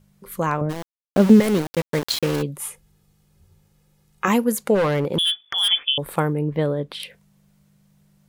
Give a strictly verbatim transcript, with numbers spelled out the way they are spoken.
flower of many different shades. I was born in a farming village.